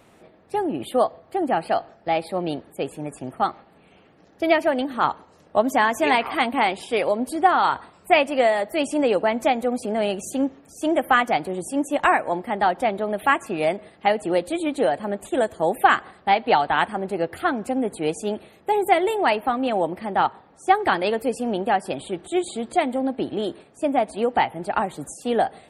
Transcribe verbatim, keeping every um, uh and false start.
郑宇硕郑教授来说明最新的情况。郑教授您好，我们想要先来看看，是我们知道啊，在这个最新的有关战中行动一个新新的发展，就是星期二，我们看到战中的发起人还有几位支持者，他们剃了头发来表达他们这个抗争的决心。但是在另外一方面，我们看到香港的一个最新民调显示，支持战中的比例现在只有百分之二十七了。